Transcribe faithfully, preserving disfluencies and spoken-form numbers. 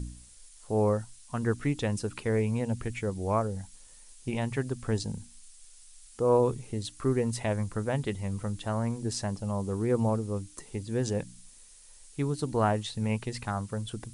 For, under pretense of carrying in a pitcher of water, he entered the prison, though his prudence having prevented him from telling the sentinel the real motive of his visit, he was obliged to make his conference with the